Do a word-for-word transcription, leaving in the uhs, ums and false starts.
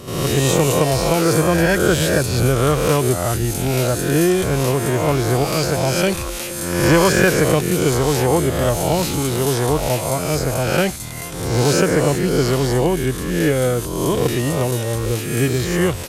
Édition de Somme Ensemble, c'est en direct jusqu'à dix-neuf heures, heure de Paris. Vous nous appelez, le numéro de téléphone le zéro un cinquante-cinq zéro sept cinquante-huit zéro zéro depuis la France ou le zéro zéro trente-trois un cinquante-cinq zéro sept cinquante-huit zéro zéro depuis euh, d'autres pays dans le monde. Et bien sûr,